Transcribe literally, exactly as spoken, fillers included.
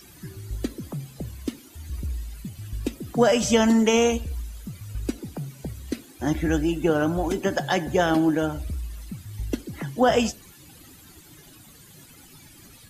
Buat isyan deh. Ah, sudah kerja lah. Mak kita tak ajar mu dah. Buat isyan.